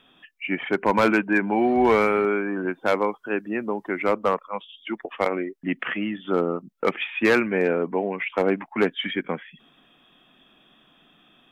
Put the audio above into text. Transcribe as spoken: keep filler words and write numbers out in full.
J'ai fait pas mal de démos, euh, ça avance très bien, donc j'ai hâte d'entrer en studio pour faire les, les prises euh, officielles, mais euh, bon, je travaille beaucoup là-dessus ces temps-ci.